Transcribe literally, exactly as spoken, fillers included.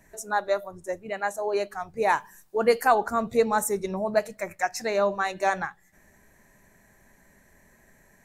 na be for the video na say wo ye campaign a wo de ka wo campaign message no ho be kika kika kire ye o my Ghana